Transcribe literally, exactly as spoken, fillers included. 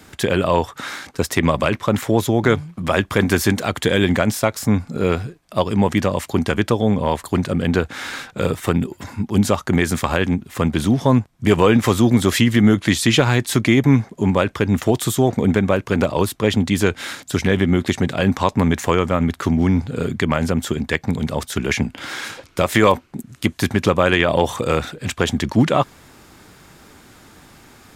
Aktuell auch das Thema Waldbrandvorsorge. Mhm. Waldbrände sind aktuell in ganz Sachsen äh, auch immer wieder aufgrund der Witterung, auch aufgrund am Ende äh, von unsachgemäßem Verhalten von Besuchern. Wir wollen versuchen, so viel wie möglich Sicherheit zu geben, um Waldbränden vorzusorgen und wenn Waldbrände ausbrechen, diese so schnell wie möglich mit allen Partnern, mit Feuerwehren, mit Kommunen äh, gemeinsam zu entdecken und auch zu löschen. Dafür gibt es mittlerweile ja auch äh, entsprechende Gutachten.